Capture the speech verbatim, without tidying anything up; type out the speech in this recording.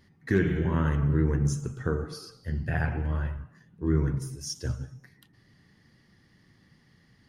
Good wine ruins the purse, and bad wine ruins the stomach.